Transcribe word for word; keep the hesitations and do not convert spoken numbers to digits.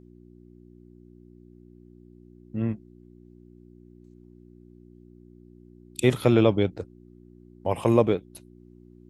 امم. ايه الخل الابيض ده؟ ما هو الخل الابيض.